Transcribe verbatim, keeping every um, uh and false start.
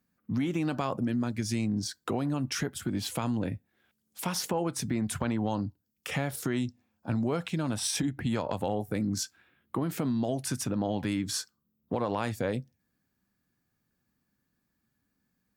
reading about them in magazines, going on trips with his family. Fast forward to being twenty-one, carefree, and working on a super yacht of all things, going from Malta to the Maldives. What a life, eh?